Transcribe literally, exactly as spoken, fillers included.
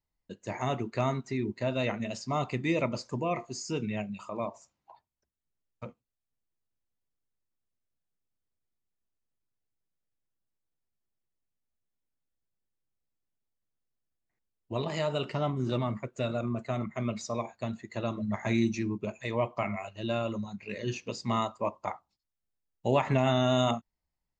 الاتحاد وكانتي وكذا، يعني اسماء كبيره بس كبار في السن يعني خلاص. والله هذا الكلام من زمان، حتى لما كان محمد صلاح كان في كلام انه حيجي وحيوقع مع الهلال وما ادري ايش، بس ما اتوقع. هو احنا